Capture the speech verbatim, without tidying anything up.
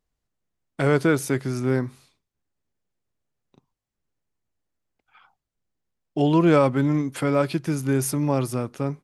Evet, evet, sekizdeyim. Olur ya, benim felaket izleyesim var zaten.